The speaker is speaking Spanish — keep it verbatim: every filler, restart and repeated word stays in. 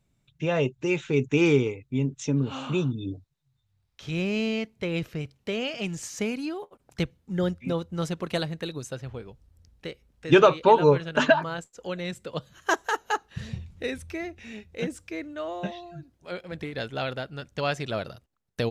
Tía de T F T, bien siendo un friki. ¿Qué? ¿T F T? ¿En serio? Te- no, no, no sé por qué a la gente le gusta ese juego. Te, te Yo soy la tampoco. persona más honesto. Es que, es que no. Eh, Mentiras, la verdad, no, te voy a decir la verdad. Te